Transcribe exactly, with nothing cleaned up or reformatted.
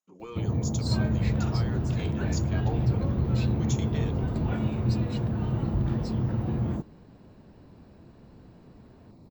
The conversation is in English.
Williams to buy the entire Cadence kit, which he did.